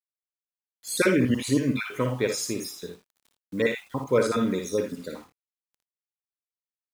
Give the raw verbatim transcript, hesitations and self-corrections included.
Seule une usine de plomb persiste, mais empoisonne les habitants.